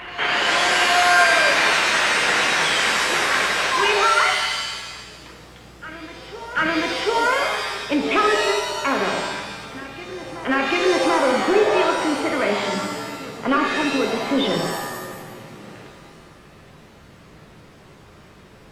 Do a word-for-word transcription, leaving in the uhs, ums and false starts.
Sweetheart, I'm a mature, I'm a mature, intelligent adult. And I've given this matter a great deal of consideration. And I've come to a decision.